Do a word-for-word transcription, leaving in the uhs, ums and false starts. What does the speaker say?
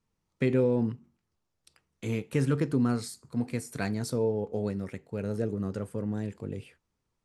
Pero, eh, ¿qué es lo que tú más como que extrañas o, o bueno, recuerdas de alguna otra forma del colegio?